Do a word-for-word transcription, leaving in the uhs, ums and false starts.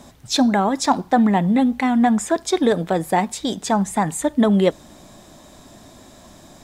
trong đó trọng tâm là nâng cao năng suất, chất lượng và giá trị trong sản xuất nông nghiệp.